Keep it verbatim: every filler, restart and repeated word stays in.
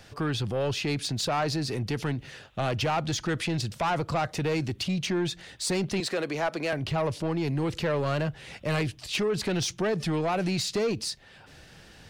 Workers of all shapes and sizes and different uh, job descriptions. At five o'clock today, the teachers, same thing's going to be happening out in California and North Carolina, and I'm sure it's going to spread through a lot of these states.